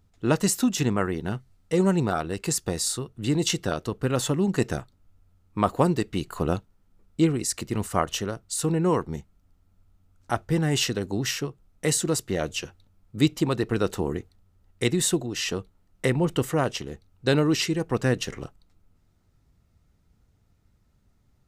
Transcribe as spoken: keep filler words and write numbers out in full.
La testuggine marina è un animale che spesso viene citato per la sua lunga età, ma quando è piccola i rischi di non farcela sono enormi. Appena esce dal guscio è sulla spiaggia, vittima dei predatori, ed il suo guscio è molto fragile da non riuscire a proteggerla.